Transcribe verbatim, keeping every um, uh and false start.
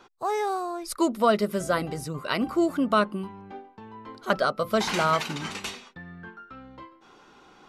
Ui, ui. Scoop wollte für seinen Besuch einen Kuchen backen, hat aber verschlafen.